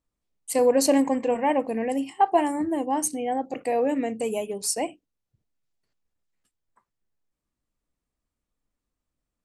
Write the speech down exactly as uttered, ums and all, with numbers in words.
Seguro se lo encontró raro, que no le dije, ah, ¿para dónde vas? Ni nada, porque obviamente ya yo sé.